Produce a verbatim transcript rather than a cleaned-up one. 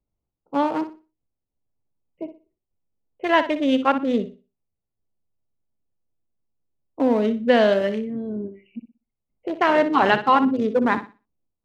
Ơ, ơ. Thế thế là cái gì, con gì? Ôi giời ơi! Thế sao em hỏi là con gì cơ mà?